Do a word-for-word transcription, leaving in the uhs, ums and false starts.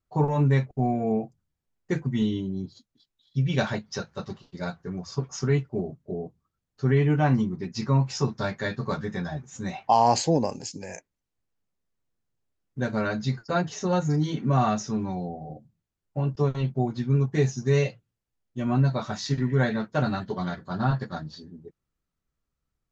転んで、こう、手首にひひびが入っちゃった時があって、もうそ、それ以降、こう、トレイルランニングで時間を競う大会とかは出てないですね。ああ、そうなんですね。だから、時間競わずに、まあ、その、本当にこう、自分のペースで山の中走るぐらいだったらなんとかなるかなって感じで。